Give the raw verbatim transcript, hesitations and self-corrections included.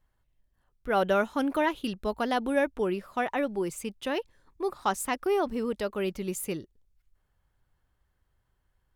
প্ৰদৰ্শন কৰা শিল্পকলাবোৰৰ পৰিসৰ আৰু বৈচিত্ৰ্যই মোক সঁচাকৈয়ে অভিভূত কৰি তুলিছিল।